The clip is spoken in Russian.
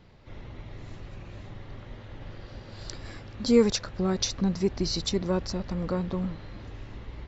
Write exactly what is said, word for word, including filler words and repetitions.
девочка плачет на две тысячи двадцатом году